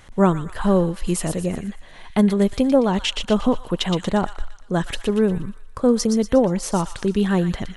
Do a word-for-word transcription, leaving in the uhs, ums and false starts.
"Rum Cove," he said again, and lifting the latch to the hook which held it up, left the room, closing the door softly behind him.